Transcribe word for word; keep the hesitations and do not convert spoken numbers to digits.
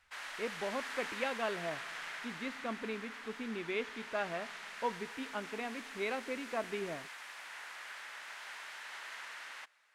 ਇਹ ਬਹੁਤ ਘਟੀਆ ਗੱਲ ਹੈ ਕਿ ਜਿਸ ਕੰਪਨੀ ਵਿੱਚ ਤੁਸੀਂ ਨਿਵੇਸ਼ ਕੀਤਾ ਹੈ ਉਹ ਵਿੱਤੀ ਅੰਕੜਿਆਂ ਵਿੱਚ ਹੇਰਾਫੇਰੀ ਕਰਦੀ ਹੈ।